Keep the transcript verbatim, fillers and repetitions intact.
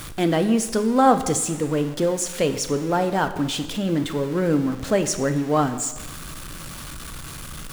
And I used to love to see the way Gil's face would light up when she came into a room or place where he was.